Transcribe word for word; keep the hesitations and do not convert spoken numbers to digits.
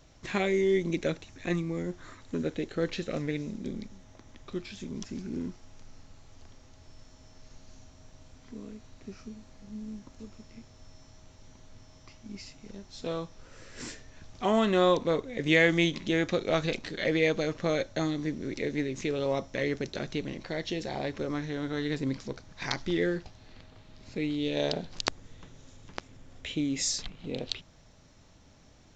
tired and get off T V anymore. Know that they crutches on the crutches you can see here. So like this P C. So I want to know about if you ever meet, you ever put, okay, if you ever put, I don't know if you, if you feel a lot better, you put duct tape on your crutches. I like putting my crutches because it makes it look happier. So yeah, peace. Yeah. Peace.